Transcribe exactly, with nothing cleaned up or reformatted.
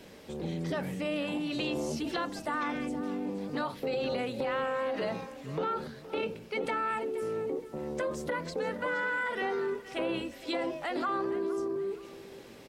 Gefelicitaat, nog vele jaren mag ik de taart tot straks bewaren. Geef je een hand.